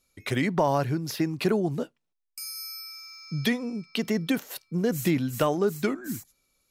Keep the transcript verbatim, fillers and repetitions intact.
Kry bar hun sin krone. Dynket i duftende dildalle dull.